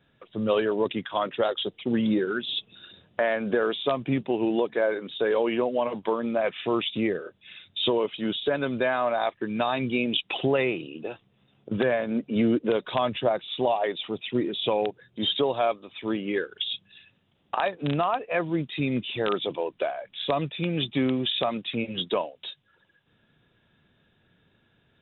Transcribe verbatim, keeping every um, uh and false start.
familiar rookie contracts of three years. And there are some people who look at it and say, oh, you don't want to burn that first year. So if you send him down after nine games played, then you the contract slides for three. So you still have the three years. I, not every team cares about that. Some teams do, some teams don't.